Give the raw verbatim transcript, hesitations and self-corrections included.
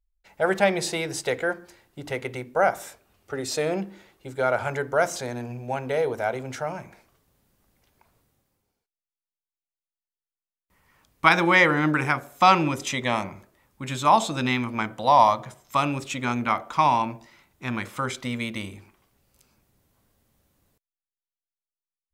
Every time you see the sticker, you take a deep breath. Pretty soon, you've got one hundred breaths in in one day without even trying. By the way, remember to have fun with Qigong, which is also the name of my blog, fun with qigong dot com, and my first D V D.